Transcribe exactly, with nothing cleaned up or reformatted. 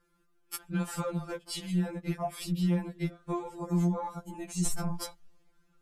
La faune reptilienne et amphibienne est pauvre voire inexistante.